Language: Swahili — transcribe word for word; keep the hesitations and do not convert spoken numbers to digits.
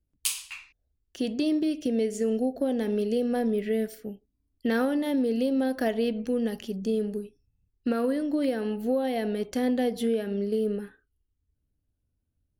Kidimbi kimezungukwa na milima mirefu. Naona milima karibu na kidimbwi. Mawingu ya mvua yametanda juu ya mlima.